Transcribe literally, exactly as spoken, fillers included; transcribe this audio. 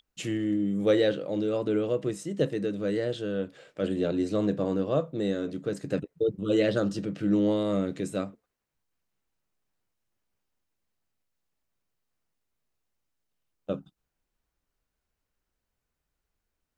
Tu voyages en dehors de l'Europe aussi? Tu as fait d'autres voyages? euh, Enfin, je veux dire, l'Islande n'est pas en Europe, mais euh, du coup, est-ce que tu as fait d'autres voyages un petit peu plus loin euh, que ça? Hop.